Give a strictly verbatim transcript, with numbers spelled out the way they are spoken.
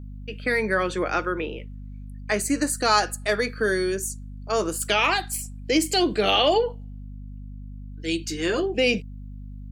caring girls you will ever meet. I see the Scots every cruise. Oh, the Scots? They still go? They do? They